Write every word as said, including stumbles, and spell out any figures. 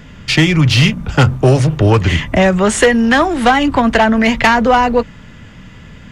cheiro de ovo podre. É, você não vai encontrar no mercado água